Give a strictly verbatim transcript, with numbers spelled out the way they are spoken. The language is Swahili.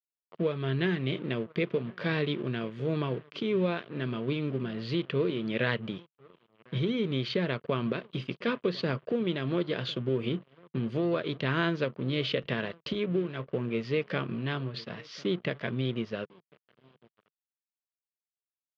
kuwa manane na upepo mkali unavuma ukiwa na mawingu mazito yenye radi. Hii ni ishara kwamba ifikapo saa kumi na moja asubuhi mvua itaanza kunyesha taratibu na kuongezeka mnamo saa sita kamili za